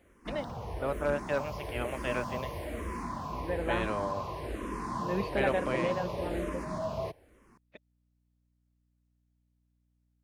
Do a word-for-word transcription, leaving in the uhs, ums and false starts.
cine. La otra vez quedamos en que íbamos a ir al cine. ¿Verdad? Pero... no he visto pero la cartelera pues... últimamente.